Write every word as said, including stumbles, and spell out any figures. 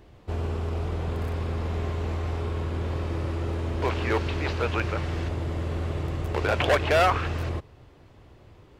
Ok, optimiste un truc là. On est à trois quarts.